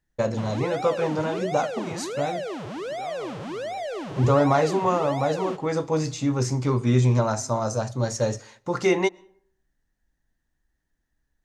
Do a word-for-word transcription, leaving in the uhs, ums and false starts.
adrenalina, eu tô aprendendo a lidar com isso, fraga. Então é mais uma, mais uma coisa positiva assim que eu vejo em relação às artes marciais, porque nem